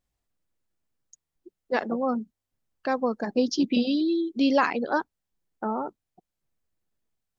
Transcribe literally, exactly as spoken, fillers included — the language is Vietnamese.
Dạ đúng rồi, cover cả cái chi phí đi lại nữa. Đó.